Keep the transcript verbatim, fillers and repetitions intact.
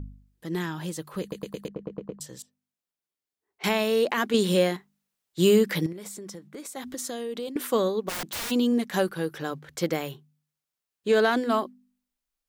But now here's a quick answers. Hey, Abby here. You can listen to this episode in full by joining the Coco Club today. You'll unlock